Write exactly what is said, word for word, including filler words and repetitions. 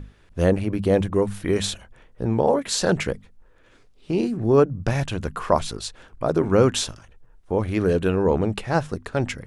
Then he began to grow fiercer and more eccentric. He would batter the crosses by the roadside, for he lived in a Roman Catholic country.